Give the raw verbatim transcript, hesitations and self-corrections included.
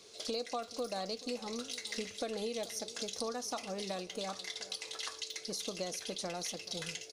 Clay pot को directly हम heat पर नहीं रख सकते, थोड़ा सा ऑयल डाल के आप इसको गैस पे चढ़ा सकते हैं।